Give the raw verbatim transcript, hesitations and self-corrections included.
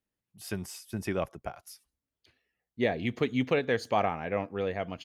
since since he left the Pats. Yeah, you put you put it there spot on. I don't really have much